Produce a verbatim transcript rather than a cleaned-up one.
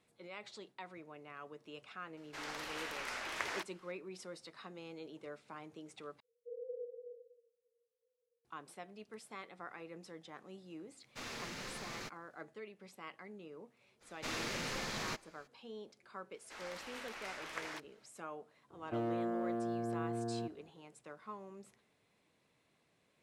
And actually everyone now, with the economy being invaded, it's a great resource to come in and either find things to repair. Um, seventy percent of our items are gently used, ten percent are, or thirty percent are new. So I do shots of our paint, carpet squares, things like that are brand new. So a lot of landlords use us to enhance their homes.